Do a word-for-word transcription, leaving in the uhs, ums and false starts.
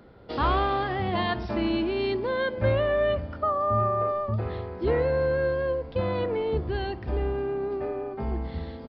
I have seen a miracle. You gave me the clue.